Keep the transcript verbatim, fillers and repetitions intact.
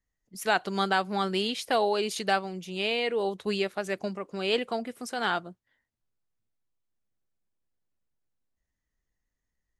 Sei lá, tu mandava uma lista, ou eles te davam dinheiro, ou tu ia fazer a compra com ele, como que funcionava?